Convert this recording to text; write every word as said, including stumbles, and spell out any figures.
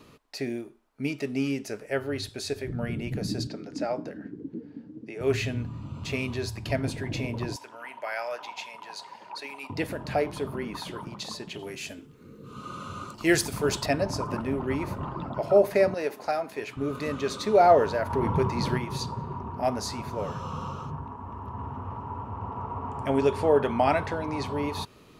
to meet the needs of every specific marine ecosystem that's out there. The ocean changes, the chemistry changes, the marine biology changes, so you need different types of reefs for each situation. Here's the first tenants of the new reef. A whole family of clownfish moved in just two hours after we put these reefs on the seafloor. And we look forward to monitoring these reefs